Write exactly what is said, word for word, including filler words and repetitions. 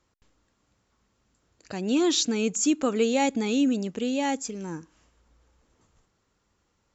конечно идти повлиять на имя неприятельно